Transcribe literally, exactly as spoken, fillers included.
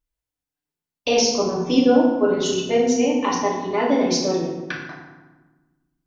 Es conocido por el suspense hasta el final de la historia.